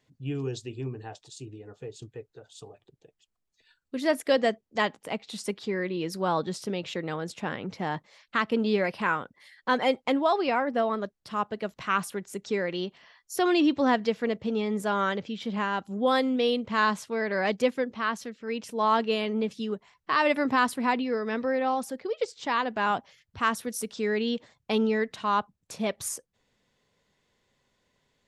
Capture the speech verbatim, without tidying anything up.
you as the human has to see the interface and pick the selected things. Which that's good that that's extra security as well, just to make sure no one's trying to hack into your account. Um, and, and while we are, though, on the topic of password security, so many people have different opinions on if you should have one main password or a different password for each login. And if you have a different password, how do you remember it all? So can we just chat about password security and your top tips?